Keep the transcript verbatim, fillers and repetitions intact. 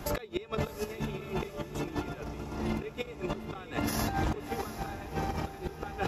इसका ये मतलब नहीं है कि ये यूज नहीं की जाती। देखिए हिंदुस्तान है, कुछ भी बनता है, हिंदुस्तान का